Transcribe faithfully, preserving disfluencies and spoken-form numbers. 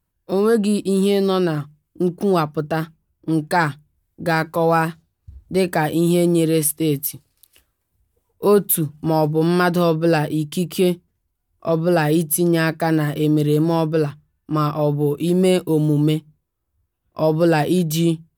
O nweghị ihe nọ na nkwuwapụta nke a ga-akọwa dịka ihe nyere steeti, òtù maọbụ mmadụ ọbụla ikike ọbụla itinye aka na emereme ọbụla ma ọ bụ ime omume ọbụla iji